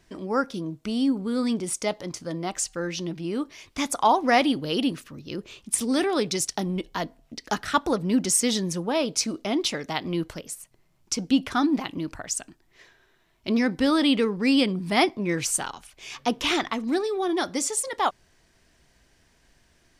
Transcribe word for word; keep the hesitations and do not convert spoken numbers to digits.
working, be willing to step into the next version of you that's already waiting for you. It's literally just a, a, a couple of new decisions away to enter that new place, to become that new person. And your ability to reinvent yourself. Again, I really want to know, this isn't about